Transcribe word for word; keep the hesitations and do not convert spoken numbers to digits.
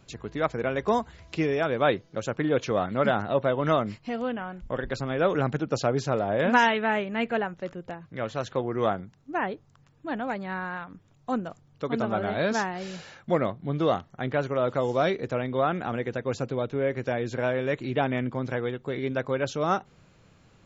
Exekutiva federaleko kidea be bai, gauza pilotxoa, Nora, haupa, egunon? Egunon. Horrek esan nahi dau, lanpetuta zabizala, eh? Bai, bai, nahiko lanpetuta. Gauza asko buruan. Bai, bueno, baina ondo. Toketan dana, ez? Bai. Bueno, mundua, hainkaz gora daukagu bai, eta oraingoan Ameriketako Estatu Batuek eta Israelek Iranen kontra egindako erasoa